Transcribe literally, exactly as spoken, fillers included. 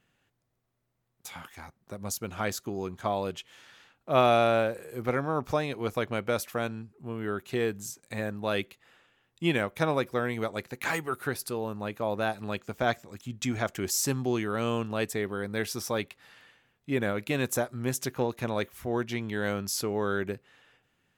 oh God, that must have been high school and college. Uh, but I remember playing it with like my best friend when we were kids, and like, you know, kind of like learning about like the Kyber crystal and like all that. And like the fact that like you do have to assemble your own lightsaber. And there's this like, you know, again, it's that mystical kind of like forging your own sword.